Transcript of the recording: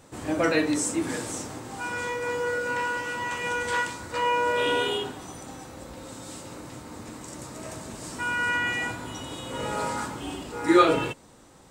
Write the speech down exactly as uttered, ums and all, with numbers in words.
hepatitis C virus. Viewers,